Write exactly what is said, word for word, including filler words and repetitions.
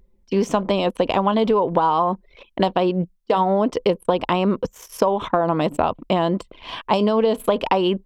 do something, it's like I want to do it well. And if I don't, it's like I am so hard on myself. And I notice like I